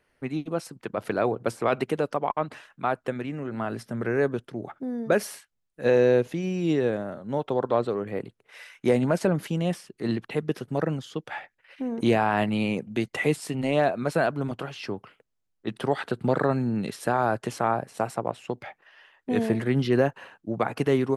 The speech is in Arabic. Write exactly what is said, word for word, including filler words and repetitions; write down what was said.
دي بس بتبقى في الأول، بس بعد كده طبعا مع التمرين ومع الاستمرارية بتروح. امم. بس آه في آه، نقطة برضو عايز أقولها لك. يعني مثلا في ناس اللي بتحب تتمرن الصبح، امم. يعني بتحس إن هي مثلا قبل ما تروح الشغل تروح تتمرن الساعة تسعة الساعة سبعة الصبح، آه، في امم. الرينج ده. وبعد كده يروح